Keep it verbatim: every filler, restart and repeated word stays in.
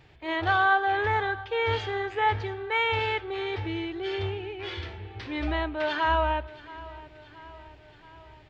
And all the little kisses that you made me believe. Remember how I